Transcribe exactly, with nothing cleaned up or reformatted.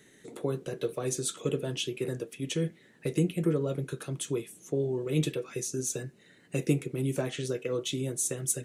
support that devices could eventually get in the future, I think Android eleven could come to a full range of devices, and I think manufacturers like L G and Samsung